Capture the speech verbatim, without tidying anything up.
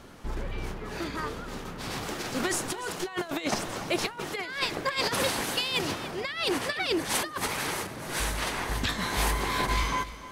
Du bist tot, kleiner Wicht! Ich hab dich! Nein, nein, lass mich gehen! Nein, nein, stopp!